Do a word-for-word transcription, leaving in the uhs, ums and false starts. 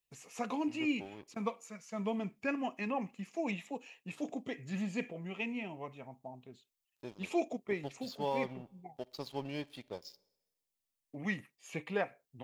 Ça ça grandit! Complètement, oui. C'est un do c'est c'est un domaine tellement énorme qu'il faut il faut il faut couper, diviser pour mieux régner, on va dire entre parenthèses. C'est Il vrai. faut couper, il Pour qu'il faut couper soit, pour mmh, pouvoir pour que ça soit mieux efficace. oui, c'est clair.